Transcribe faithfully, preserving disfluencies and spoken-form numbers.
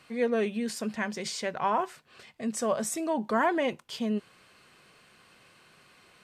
regular use, sometimes they shed off. And so a single garment can